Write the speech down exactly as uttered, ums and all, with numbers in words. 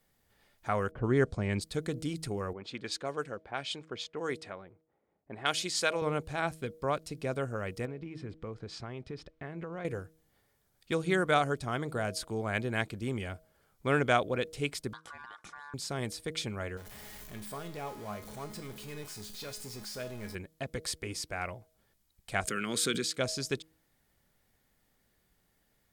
how her career plans took a detour when she discovered her passion for storytelling, and how she settled on a path that brought together her identities as both a scientist and a writer. You'll hear about her time in grad school and in academia, learn about what it takes to be a science fiction writer, and find out why quantum mechanics is just as exciting as an epic space battle. Catherine also discusses the